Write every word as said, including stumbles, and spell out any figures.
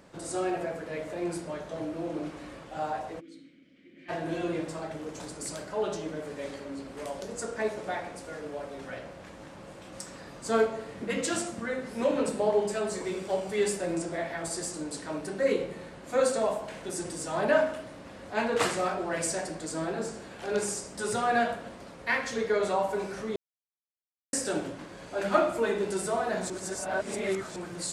Design of Everyday Things by Don Norman, uh, it was, had an earlier title which was The Psychology of Everyday Things as well. But it's a paperback, it's very widely read. So it just, Norman's model tells you the obvious things about how systems come to be. First off, there's a designer, and a design, or a set of designers, and this designer actually goes off and creates a system. And hopefully the designer has with the